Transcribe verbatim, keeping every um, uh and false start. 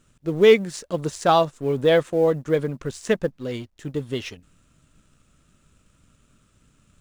The Whigs of the South were therefore driven precipitately to division.